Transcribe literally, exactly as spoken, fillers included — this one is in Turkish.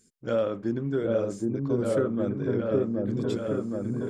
Ya benim de öyle Ya aslında benim de ya konuşuyorum ben de benim de evde öyle evde aslında gün içinde. konuşuyorum ben de